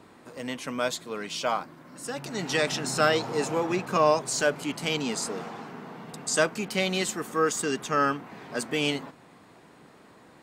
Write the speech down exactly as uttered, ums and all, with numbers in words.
an intramuscular shot. The second injection site is what we call subcutaneously. Subcutaneous refers to the term as being